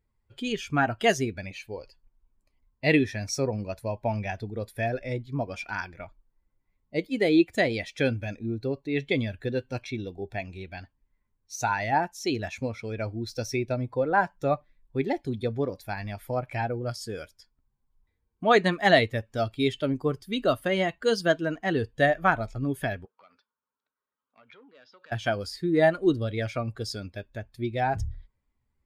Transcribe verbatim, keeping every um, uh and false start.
A kés már a kezében is volt. Erősen szorongatva a pangát ugrott fel egy magas ágra. Egy ideig teljes csöndben ült ott, és gyönyörködött a csillogó pengében. Száját széles mosolyra húzta szét, amikor látta, hogy le tudja borotválni a farkáról a szőrt. Majdnem elejtette a kést, amikor Twig a feje közvetlen előtte váratlanul felbukkant. A dzsungel szokásához hűen udvariasan köszöntette Twigát,